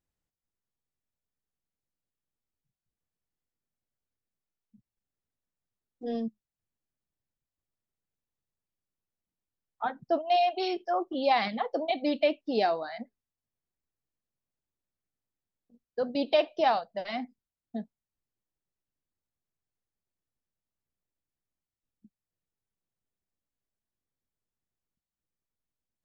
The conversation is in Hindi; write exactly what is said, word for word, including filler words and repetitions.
हम्म। और तुमने भी तो किया है ना, तुमने बीटेक किया हुआ है ना? तो बीटेक क्या होता है?